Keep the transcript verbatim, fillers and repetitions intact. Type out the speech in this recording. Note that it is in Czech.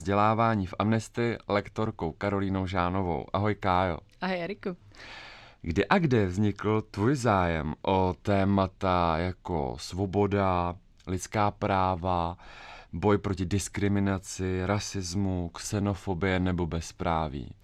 vzdělávání v Amnesty lektorkou Karolínou Žánovou. Ahoj Kájo. Ahoj Eriku. Kdy a kde vznikl tvůj zájem o témata jako svoboda, lidská práva, boj proti diskriminaci, rasismu, xenofobie nebo bezpráví?